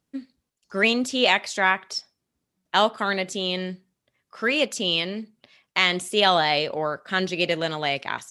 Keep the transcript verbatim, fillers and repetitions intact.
green tea extract, L-carnitine, creatine, and C L A, or conjugated linoleic acid.